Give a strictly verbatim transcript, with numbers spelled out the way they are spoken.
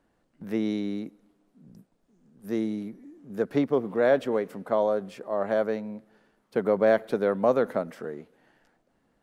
The, the, the people who graduate from college are having to go back to their mother country.